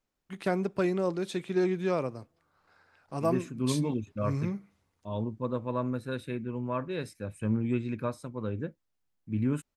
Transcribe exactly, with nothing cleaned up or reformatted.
kendi payını alıyor, çekiliyor gidiyor aradan. Bir de Adam şu durum da Çin... oluştu Hı artık. hı. Avrupa'da falan mesela şey durum vardı ya eskiden. Sömürgecilik had safhadaydı. Biliyorsun.